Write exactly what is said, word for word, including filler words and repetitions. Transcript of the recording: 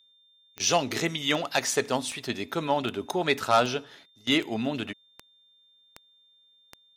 Jean Grémillon accepte ensuite des commandes de courts métrages liés au monde du cinéma.